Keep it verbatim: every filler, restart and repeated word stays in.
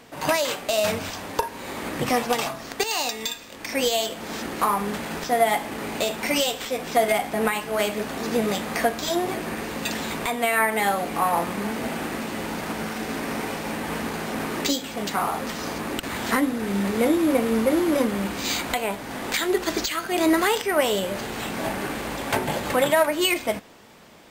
plate is because when it spins, it creates um so that it creates it so that the microwave is evenly cooking, and there are no um peaks and troughs. Okay, time to put the chocolate in the microwave. Put it over here, said